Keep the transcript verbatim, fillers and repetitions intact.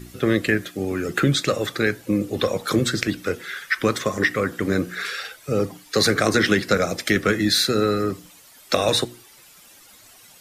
geht, wo ja Künstler auftreten oder auch grundsätzlich bei Sportveranstaltungen, dass ein ganz ein schlechter Ratgeber ist, da so